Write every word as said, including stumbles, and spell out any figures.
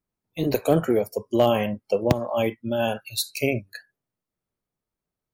In the country of the blind, the one-eyed man is king.